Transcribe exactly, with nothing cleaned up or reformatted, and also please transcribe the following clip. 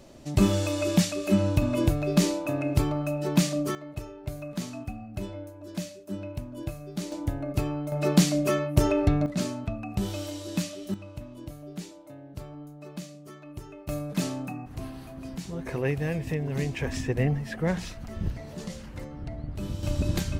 Luckily the only thing they're interested in is grass.